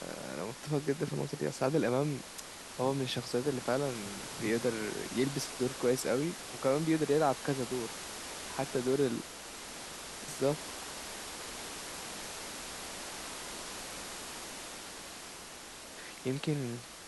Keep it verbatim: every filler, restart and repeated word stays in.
انا متفق جدا في النقطه دي. أصل عادل امام هو من الشخصيات اللي فعلا بيقدر يلبس الدور كويس قوي، وكمان بيقدر يلعب كذا دور، حتى دور ال... بالظبط. يمكن